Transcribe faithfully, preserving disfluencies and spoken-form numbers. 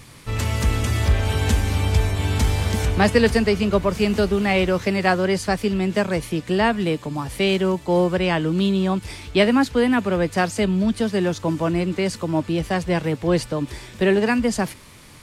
Más del ochenta y cinco por ciento de un aerogenerador es fácilmente reciclable, como acero, cobre, aluminio, y además pueden aprovecharse muchos de los componentes como piezas de repuesto. Pero el gran desafío